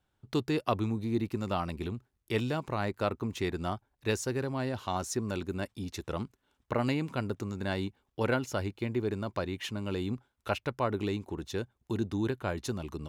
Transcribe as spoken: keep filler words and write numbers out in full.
ത്വത്തെ അഭിമുഖീകരിക്കുന്നതാണെങ്കിലും എല്ലാ പ്രായക്കാർക്കും ചേരുന്ന രസകരമായ ഹാസ്യം നൽകുന്ന ഈ ചിത്രം, പ്രണയം കണ്ടെത്തുന്നതിനായി ഒരാൾ സഹിക്കേണ്ടിവരുന്ന പരീക്ഷണങ്ങളെയും കഷ്ടപ്പാടുകളെയും കുറിച്ച് ഒരു ദൂരക്കാഴ്ച നൽകുന്നു.